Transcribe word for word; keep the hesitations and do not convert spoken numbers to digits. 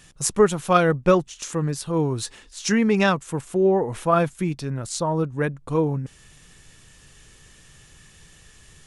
A spurt of fire belched from his hose, streaming out for four or five feet in a solid red cone.